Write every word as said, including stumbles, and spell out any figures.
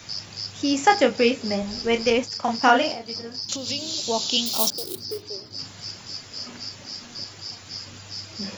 He is such a brave man when there is compelling evidence proving walking also is safer.